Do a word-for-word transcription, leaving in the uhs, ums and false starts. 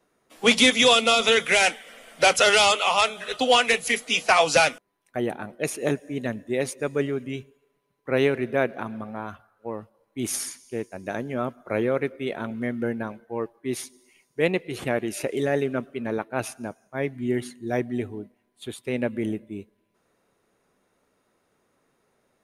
we give you another grant that's around two hundred fifty thousand. Kaya ang S L P ng D S W D, prioridad ang mga four-piece. Kaya tandaan nyo, priority ang member ng four-piece beneficiary sa ilalim ng pinalakas na five years livelihood sustainability